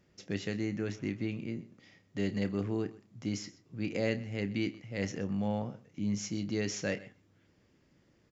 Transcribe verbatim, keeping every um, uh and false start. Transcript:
especially those living in the neighbourhood, this weekend habit has a more insidious side